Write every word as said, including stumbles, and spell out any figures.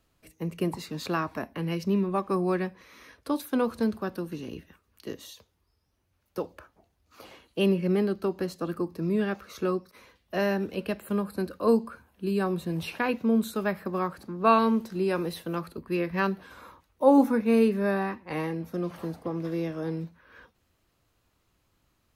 En het kind is gaan slapen en hij is niet meer wakker geworden tot vanochtend kwart over zeven. Dus top. Enige minder top is dat ik ook de muur heb gesloopt. Um, ik heb vanochtend ook Liam zijn scheidmonster weggebracht. Want Liam is vannacht ook weer gaan overgeven. En vanochtend kwam er weer een